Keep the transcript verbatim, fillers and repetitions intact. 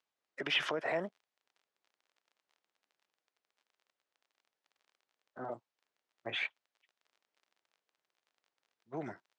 متحبش الفواتح يعني؟ اه ماشي. روما.